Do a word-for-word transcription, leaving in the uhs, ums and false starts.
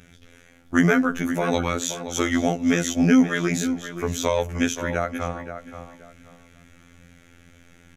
Remember to follow us so you won't miss new releases from solved mystery dot com.